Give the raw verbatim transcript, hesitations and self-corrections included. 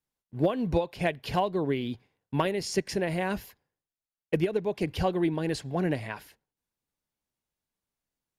one book had Calgary minus six and a half, and the other book had Calgary minus one and a half.